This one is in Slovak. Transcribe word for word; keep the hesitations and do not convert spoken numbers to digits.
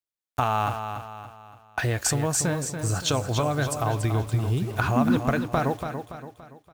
A, a jak som vlastne začal oveľa viac audioknihy a hlavne pred pár rokov